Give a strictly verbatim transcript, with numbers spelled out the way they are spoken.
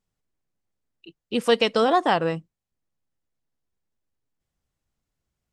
Y fue que toda la tarde.